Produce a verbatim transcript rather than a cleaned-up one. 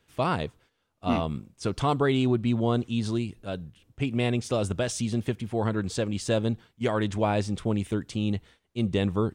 five. Um, hmm. So Tom Brady would be one easily. Uh, Peyton Manning still has the best season, five thousand four hundred seventy-seven yardage-wise in twenty thirteen in Denver.